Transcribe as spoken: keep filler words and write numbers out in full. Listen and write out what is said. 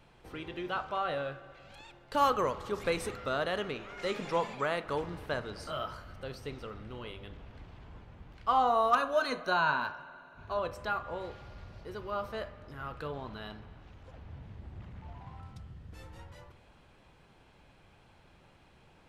Free to do that bio. Cargaroks, your basic bird enemy. They can drop rare golden feathers. Ugh, those things are annoying and... Oh, I wanted that! Oh, it's down... Oh, is it worth it? No, go on then.